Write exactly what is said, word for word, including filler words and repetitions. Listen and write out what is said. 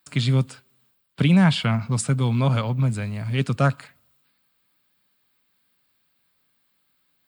život prináša so sebou mnohé obmedzenia. Je to tak?